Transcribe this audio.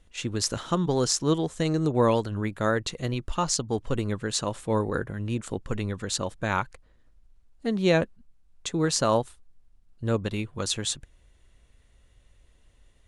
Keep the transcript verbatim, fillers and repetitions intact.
She was the humblest little thing in the world in regard to any possible putting of herself forward or needful putting of herself back, and yet, to herself, nobody was her superior.